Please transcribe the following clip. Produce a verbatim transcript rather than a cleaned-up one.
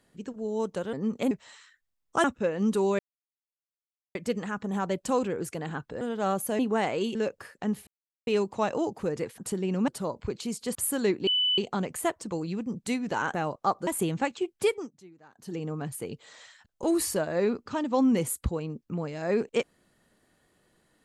the water, and, and it happened, or it didn't happen how they told her it was going to happen. So anyway, look and feel quite awkward if to lean on the top, which is just absolutely unacceptable. You wouldn't do that about up the Messi. In fact, you didn't do that to Lionel Messi. Also, kind of on this point, Moyo, it